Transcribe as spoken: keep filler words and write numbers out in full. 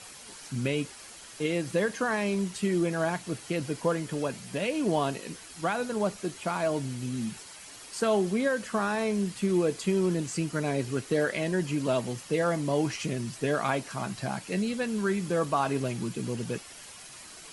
make is they're trying to interact with kids according to what they want rather than what the child needs. So we are trying to attune and synchronize with their energy levels, their emotions, their eye contact, and even read their body language a little bit.